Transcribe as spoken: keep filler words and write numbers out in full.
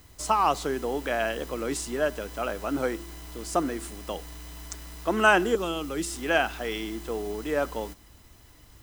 三十歲到嘅一個女士咧，就走嚟揾佢做心理輔導。咁咧呢個女士咧係做呢一個